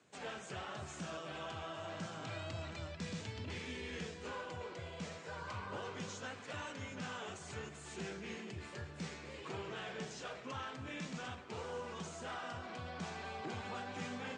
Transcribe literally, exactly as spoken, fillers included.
Сказав слова, nije to obična tkanina, srce mi ko najveća planina ponosa, uhvati me